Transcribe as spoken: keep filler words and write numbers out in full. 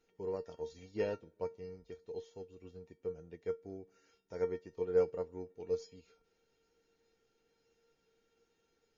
podporovat a rozvíjet uplatnění těchto osob s různým typem handicapů, tak aby tito lidé opravdu podle svých